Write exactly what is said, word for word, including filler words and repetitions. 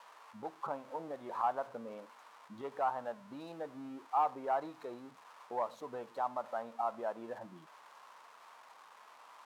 बुख ऐं उन जी हालत में जेका हिन दीन जी आबियारी कई उहा सुबुह क़यामत ताईं आबियारी रहंदी।